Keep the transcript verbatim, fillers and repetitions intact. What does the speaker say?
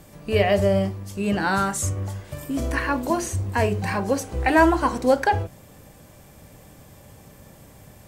يعذى ينقاس يتحقص أي تحقص على ما خاطر وقع